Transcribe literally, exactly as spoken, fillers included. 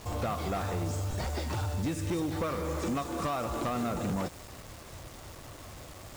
दाखिला है जिसके ऊपर मक्कार खाना की मौजूद